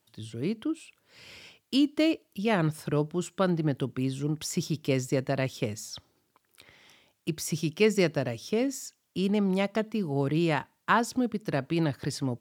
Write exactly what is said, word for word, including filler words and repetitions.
τη ζωή τους, είτε για ανθρώπους που αντιμετωπίζουν ψυχικές διαταραχές. Οι ψυχικές διαταραχές είναι μια κατηγορία, ας μου επιτραπεί να χρησιμοποιήσω